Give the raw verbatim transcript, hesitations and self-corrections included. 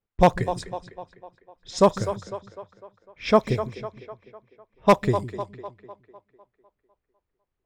pocket, socket, shocking, hockey.